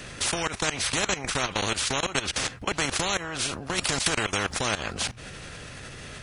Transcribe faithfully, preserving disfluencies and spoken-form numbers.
For Thanksgiving, travel has slowed as would-be flyers reconsider their plans.